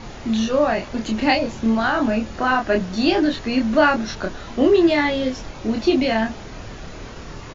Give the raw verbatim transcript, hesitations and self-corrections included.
Джой, у тебя есть мама и папа, дедушка и бабушка. У меня есть, у тебя.